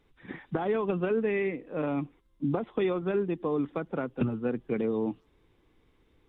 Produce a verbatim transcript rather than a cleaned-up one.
دا یو غزل دی بس خو یو ځل دی په الفت راته نظر کړو